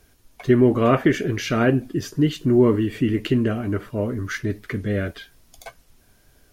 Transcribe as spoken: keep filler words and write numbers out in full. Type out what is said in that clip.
Demografisch entscheidend ist nicht nur, wie viele Kinder eine Frau im Schnitt gebärt.